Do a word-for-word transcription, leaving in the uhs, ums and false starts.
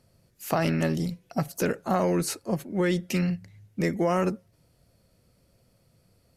Finally, after hours of waiting, the guard